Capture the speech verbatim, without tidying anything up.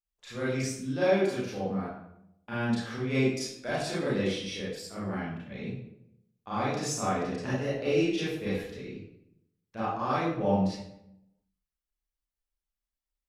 to release loads of trauma and create better relationships around me, I decided at the age of fifty that I want